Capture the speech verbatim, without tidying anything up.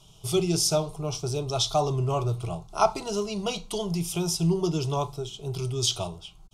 variação que nós fazemos à escala menor natural. Há apenas ali meio tom de diferença numa das notas entre as duas escalas.